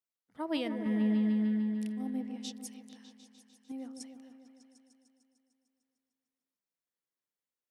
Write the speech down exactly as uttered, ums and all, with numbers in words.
Probably in. Well, maybe I should save that. Maybe I'll save that.